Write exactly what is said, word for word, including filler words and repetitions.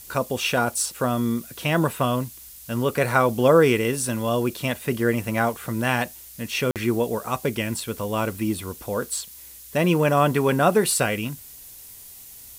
couple shots from a camera phone and look at how blurry it is, and well, we can't figure anything out from that. And it shows you what we're up against with a lot of these reports. Then he went on to another sighting